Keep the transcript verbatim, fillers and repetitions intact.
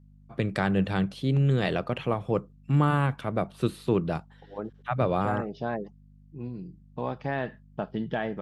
เป็นการเดินทางที่เหนื่อยแล้วก็ทรหดมากครับแบบสุดๆอ่ะโอ้ถ้าแบบว่าใช่ใช่อืมเพราะว่าแค่ตัดสินใจ